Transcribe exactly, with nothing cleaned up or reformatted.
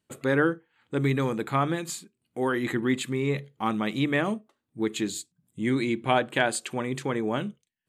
better, let me know in the comments, or you could reach me on my email, which is u e podcast twenty twenty-one